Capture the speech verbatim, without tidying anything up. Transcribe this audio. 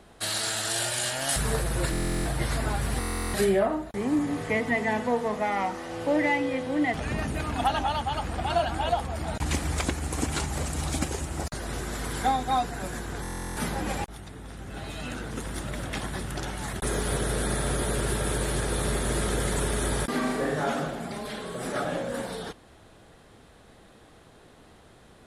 ဒီရောဒီကဲစကံပုဂ္ဂိုလ်ကကိုယ်တိုင်ရေကူးနဲ့ဖားလာဖားလာဖားလာဖားလာဖားလာကောင်းကောင်း